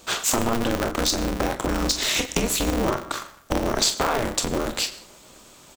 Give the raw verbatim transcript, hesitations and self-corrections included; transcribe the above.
from underrepresented backgrounds. If you work or aspire to work